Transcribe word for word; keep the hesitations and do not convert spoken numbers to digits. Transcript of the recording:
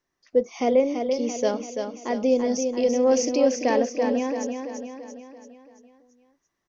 with Helen Kieser at the University of California.